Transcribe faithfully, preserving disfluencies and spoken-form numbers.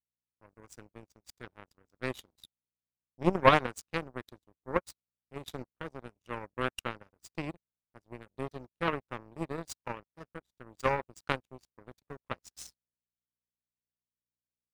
although Saint Vincent still has reservations. Meanwhile, as Ken Richards reports, Haitian President Jean Bertrand Aristide has been updating CARICOM leaders on efforts to resolve his country's political crisis.